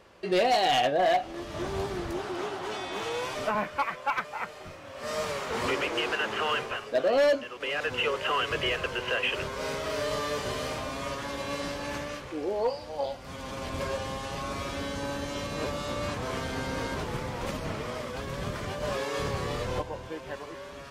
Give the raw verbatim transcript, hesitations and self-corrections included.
We've been given a time. It'll be added to your time at the end of the session. Whoa. I've got two penalties.